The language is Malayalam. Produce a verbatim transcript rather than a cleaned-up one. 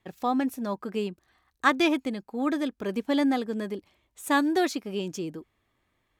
പെർഫോമൻസ് നോക്കുകയും അദ്ദേഹത്തിന് കൂടുതൽ പ്രതിഫലം നൽകുന്നതിൽ സന്തോഷിക്കുകയും ചെയ്തു.